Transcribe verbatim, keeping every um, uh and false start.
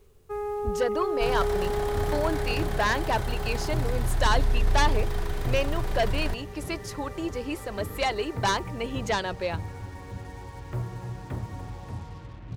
ਜਦੋਂ ਮੈਂ ਆਪਣੇ ਫੋਨ 'ਤੇ ਬੈਂਕ ਐਪਲੀਕੇਸ਼ਨ ਨੂੰ ਇੰਸਟਾਲ ਕੀਤਾ ਹੈ, ਮੈਨੂੰ ਕਦੇ ਵੀ ਕਿਸੇ ਛੋਟੀ ਜਿਹੀ ਸਮੱਸਿਆ ਲਈ ਬੈਂਕ ਨਹੀਂ ਜਾਣਾ ਪਿਆ।